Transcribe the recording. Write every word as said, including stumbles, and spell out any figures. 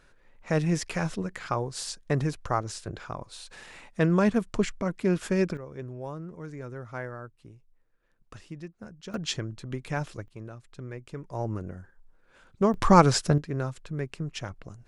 had his Catholic house and his Protestant house, and might have pushed Barkilphedro in one or the other hierarchy. But he did not judge him to be Catholic enough to make him almoner, nor Protestant enough to make him chaplain.